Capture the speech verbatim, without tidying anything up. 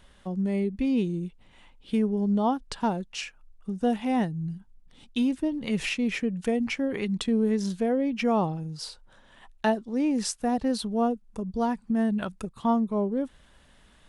Maybe he will not touch the hen, even if she should venture into his very jaws. At least that is what the black men of the Congo River